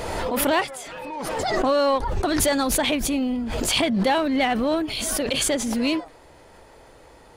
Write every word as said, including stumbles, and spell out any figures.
وفرحت وقبلت انا وصاحبتي نتحداو ونلعبوا نحسوا احساس زوين.